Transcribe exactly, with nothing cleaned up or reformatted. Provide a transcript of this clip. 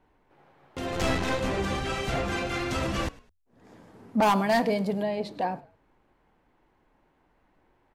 બામણા રેન્જના સ્ટાફ